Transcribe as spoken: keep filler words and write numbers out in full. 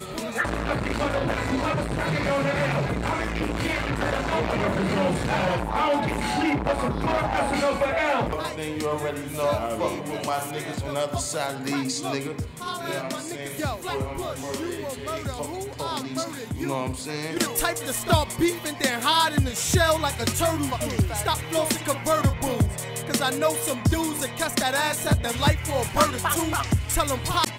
You already know I'm fucking with my niggas on the other side of the east, nigga. You know what I'm saying? Yo, you know what I'm saying? You the type to start beefing, then hide in the shell like a turtle. Stop flossing convertibles, cause I know some dudes that cuss that ass at the light for a bird or two. Tell them pop.